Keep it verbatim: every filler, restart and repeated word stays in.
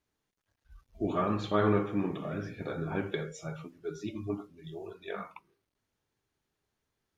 Uran zweihundertfünfunddreißig hat eine Halbwertszeit von über siebenhundert Millionen Jahren.